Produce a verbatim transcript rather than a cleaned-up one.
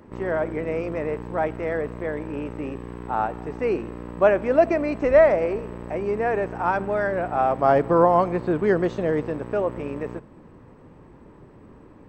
Your, your name, and it's right there. It's very easy uh, to see. But if you look at me today, and you notice I'm wearing uh, my barong. This is, we are missionaries in the Philippines. This is